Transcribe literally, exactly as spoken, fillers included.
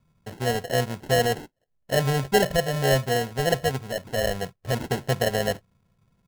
And we're gonna put in the, we're gonna put that, put that in it.